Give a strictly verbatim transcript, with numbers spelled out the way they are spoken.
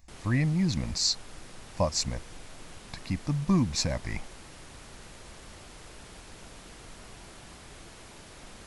Free amusements, thought Smith, to keep the boobs happy.